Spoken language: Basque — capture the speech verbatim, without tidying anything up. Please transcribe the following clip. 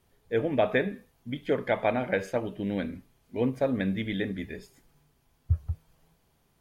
Egun baten, Bittor Kapanaga ezagutu nuen, Gontzal Mendibilen bidez.